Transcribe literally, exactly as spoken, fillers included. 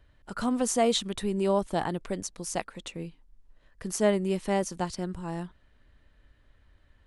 A conversation between the author and a principal secretary, concerning the affairs of that empire.